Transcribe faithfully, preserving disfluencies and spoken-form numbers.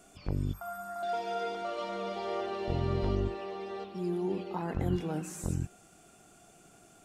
You are endless.